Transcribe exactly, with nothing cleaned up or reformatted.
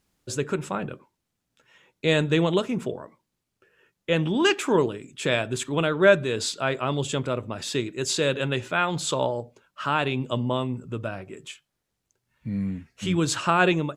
They couldn't find him. And they went looking for him. And literally, Chad, this, when I read this, I almost jumped out of my seat. It said, and they found Saul hiding among the baggage. Mm-hmm. He was hiding.